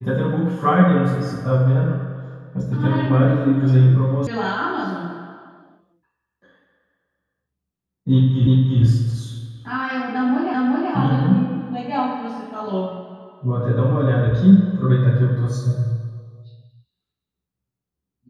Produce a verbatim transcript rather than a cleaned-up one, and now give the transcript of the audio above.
Tá tendo Book Friday, não sei se você tá vendo, mas tá tendo Ai, vários não. livros aí em promoção. Pela Amazon? Isso. Ah, eu vou dar uma olhada, dar uma olhada. Uhum. Hum, legal que você falou. Vou até dar uma olhada aqui, aproveitar que eu tô sem.